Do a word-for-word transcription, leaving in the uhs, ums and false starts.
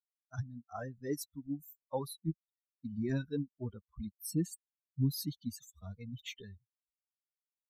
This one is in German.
einen Allweltsberuf ausübt, wie Lehrerin oder Polizist, muss sich diese Frage nicht stellen.